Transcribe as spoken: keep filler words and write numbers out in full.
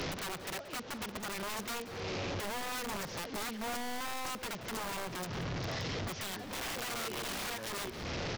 cristianos, pero esto particularmente es una vergüenza y es muy para este momento. O sea,